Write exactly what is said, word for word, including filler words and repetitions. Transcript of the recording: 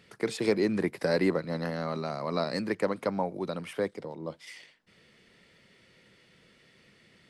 افتكرش غير اندريك تقريبا يعني، ولا ولا اندريك كمان كان موجود، انا مش فاكر والله.